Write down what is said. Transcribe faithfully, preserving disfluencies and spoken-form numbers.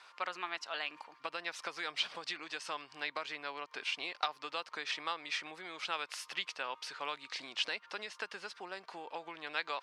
porozmawiać o lęku. Badania wskazują, że młodzi ludzie są najbardziej neurotyczni, a w dodatku, jeśli mamy, jeśli mówimy już nawet stricte o psychologii klinicznej, to niestety zespół lęku ogólnionego